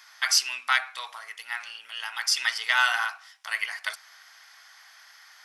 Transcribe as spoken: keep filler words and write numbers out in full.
máximo impacto, para que tengan la máxima llegada, para que las personas